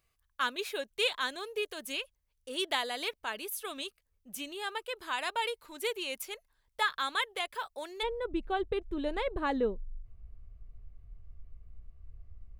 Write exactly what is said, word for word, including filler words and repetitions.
আমি সত্যিই আনন্দিত যে এই দালালের পারিশ্রমিক, যিনি আমাকে ভাড়া বাড়ি খুঁজে দিয়েছেন, তা আমার দেখা অন্যান্য বিকল্পের তুলনায় ভাল।